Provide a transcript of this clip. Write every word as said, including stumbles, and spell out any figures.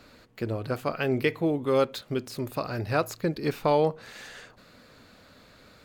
Genau, der Verein Gecko gehört mit zum Verein Herzkind e V